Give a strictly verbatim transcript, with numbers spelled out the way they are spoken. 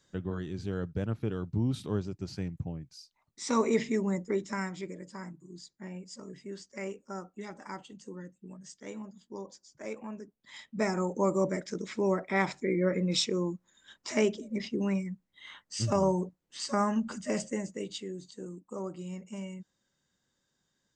category, is there a benefit or boost, or is it the same points? So if you win three times, you get a time boost, right? So if you stay up, you have the option to whether you want to stay on the floor, stay on the battle, or go back to the floor after your initial taking if you win. So mm-hmm. some contestants, they choose to go again and